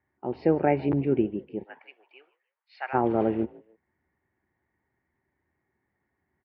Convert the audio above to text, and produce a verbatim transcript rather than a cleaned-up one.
El seu règim jurídic i retributiu serà el de l'Ajuntament.